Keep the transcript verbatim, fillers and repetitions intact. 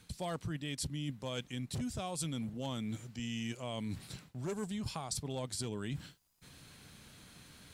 far predates me, but in two thousand one, the um, Riverview Hospital Auxiliary